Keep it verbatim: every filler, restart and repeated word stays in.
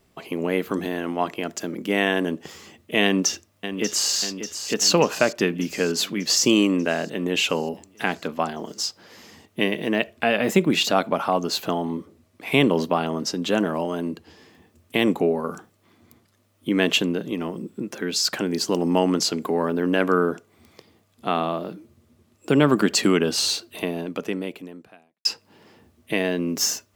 walking away from him, walking up to him again, and and and it's and it's it's so effective because we've seen that initial act of violence, and, and I, I think we should talk about how this film handles violence in general and and gore. You mentioned that, you know, there's kind of these little moments of gore, and they're never uh, they're never gratuitous, and but they make an impact. And